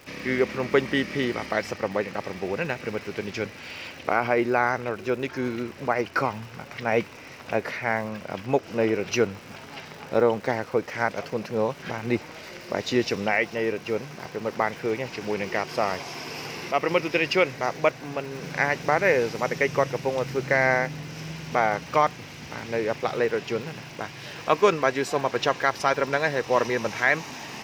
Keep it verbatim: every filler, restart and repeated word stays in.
คือพนมเปญปีพีแบบไปสำหรับใบจากประมวลนั่นนะเป็นบทตัวนิชนและไฮลานรถยนต์นี่คือใบกองในคางมุกในรถยนต์โรงการคอยขาดทุนทั้งหมดบ้านนี่ใบเชียร์จมในในรถยนต์เป็นบทบานคือเนี่ยจมูกหนึ่งกาบทรายแบบเป็นบทตัวนิชนแบบบัดมันอาจบ้าได้สามารถแต่ไกลกอดกับพงศ์คือการแบบกอดในปลาเลยรถยนต์นั่นนะแบบเอาก้นบาจูสมาประชอบกาบทรายตรำนั้นให้พอมีบรรทัย